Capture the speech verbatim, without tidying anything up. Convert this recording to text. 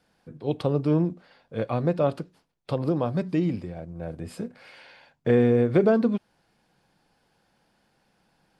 O tanıdığım e, Ahmet artık tanıdığım Ahmet değildi yani neredeyse. E, Ve ben de bu